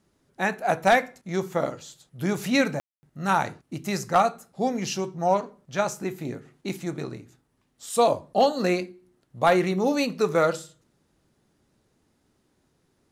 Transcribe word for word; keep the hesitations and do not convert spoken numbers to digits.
and attacked you first. Do you fear them? Nay, it is God whom you should more justly fear, if you believe. So, only by removing the verse